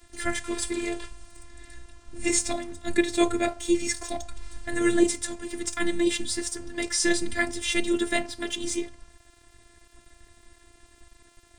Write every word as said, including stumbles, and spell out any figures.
Crash Course video. This time I'm going to talk about Keeley's clock and the related topic of its animation system that makes certain kinds of scheduled events much easier.